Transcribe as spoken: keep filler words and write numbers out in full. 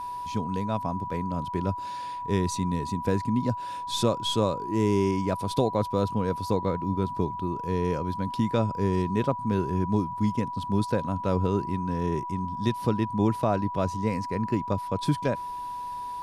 længere frem på banen, når han spiller øh, sin, øh, sin falske nier. Så, så øh, jeg forstår godt spørgsmålet, jeg forstår godt udgangspunktet. Øh, og hvis man kigger øh, netop med, øh, mod weekendens modstander, der jo havde en, øh, en lidt for lidt målfarlig brasiliansk angriber fra Tyskland,